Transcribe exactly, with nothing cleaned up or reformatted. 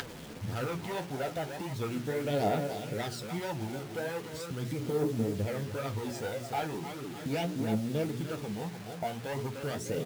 ভাৰতীয় পুৰাতাত্ত্বিক জৰীপৰ দ্বাৰা ৰাষ্ট্ৰীয় গুৰুত্বৰ স্মৃতিসৌধ নিৰ্ধাৰণ কৰা হৈছে আৰু ইয়াত নিম্নলিখিতসমূহ অন্তৰ্ভুক্ত আছে।